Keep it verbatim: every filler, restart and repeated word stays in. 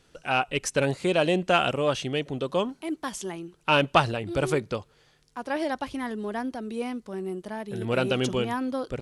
A extranjeralenta arroba gmail punto com. En Passline. Ah, en Passline, mm. perfecto. A través de la página del Morán también pueden entrar y el Morán también pueden.